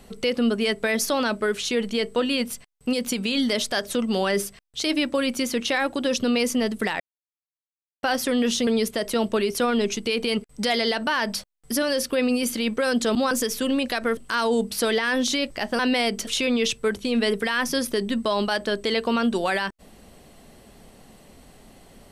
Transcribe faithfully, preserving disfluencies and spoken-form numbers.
tetëmbëdhjetë persona përfshirë dhjetë polic, një civil dhe shtatë sulmues. Shefi i policisë së Qarkut është në mesin e të vrarë. Pasur në shënjë një stacion policor në qytetin Xhalalabad, zëvendës kryeministri i brendshëm Muanse Sulmi ka për Aup Solanji ka thënë Ahmed fshirë një shpërthim vetvrasës dhe dy bomba të telekomanduara.